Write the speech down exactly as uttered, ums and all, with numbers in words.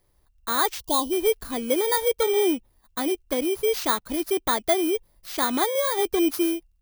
आज काहीही खाल्लेलं नाही तुम्ही आणि तरीही साखरेची पातळी सामान्य आहे तुमची.